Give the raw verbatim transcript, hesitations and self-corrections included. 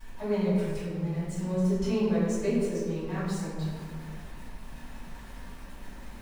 I waited for three minutes and was detained by the Spates's being absent.